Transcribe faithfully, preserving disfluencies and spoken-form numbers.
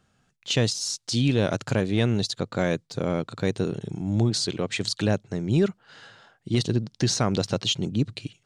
часть стиля, откровенность какая-то, какая-то мысль, вообще взгляд на мир. Если ты, ты сам достаточно гибкий,